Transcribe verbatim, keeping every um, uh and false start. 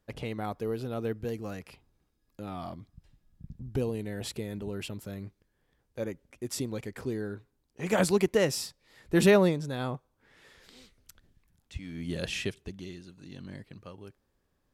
that came out. There was another big like um, billionaire scandal or something that it it seemed like a clear. Hey guys, look at this. There's aliens now. To yeah, shift the gaze of the American public.